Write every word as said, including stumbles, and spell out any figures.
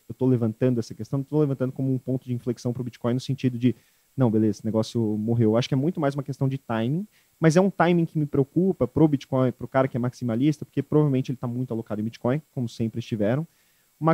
eu estou levantando essa questão, não estou levantando como um ponto de inflexão para o Bitcoin no sentido de, não, beleza, esse negócio morreu. Eu acho que é muito mais uma questão de timing, mas é um timing que me preocupa para o Bitcoin, para o cara que é maximalista, porque provavelmente ele está muito alocado em Bitcoin, como sempre estiveram.